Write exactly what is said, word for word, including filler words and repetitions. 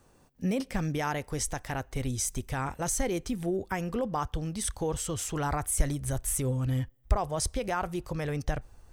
Nel cambiare questa caratteristica, la serie tivù ha inglobato un discorso sulla razzializzazione. Provo a spiegarvi come lo interpreto.